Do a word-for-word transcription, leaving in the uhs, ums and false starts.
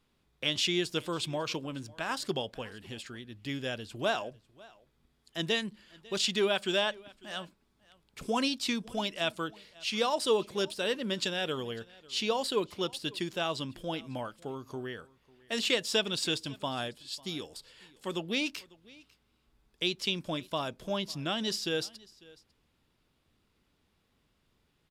And she is the first Marshall women's basketball player in history to do that as well. And then what'd she do after that? Well, twenty-two point effort. She also eclipsed, I didn't mention that earlier, she also eclipsed the two thousand point mark for her career. And she had seven assists and five steals. For the week, eighteen point five points, nine assists,